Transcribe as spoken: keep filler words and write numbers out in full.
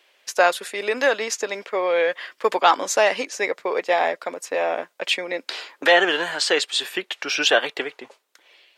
hvis der er Sofie Linde og ligestilling på, øh, på programmet, så er jeg helt sikker på, at jeg kommer til at, at tune ind. Hvad er det ved den her sag specifikt, du synes er rigtig vigtig?